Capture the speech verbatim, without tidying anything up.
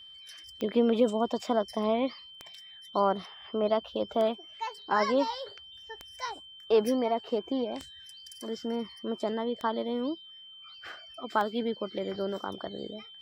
क्योंकि मुझे बहुत अच्छा लगता है। और मेरा खेत है आगे, ये भी मेरा खेत ही है और इसमें मैं चना भी खा ले रही हूँ और पालकी भी खोट ले रही हूँ, दोनों काम कर रही है।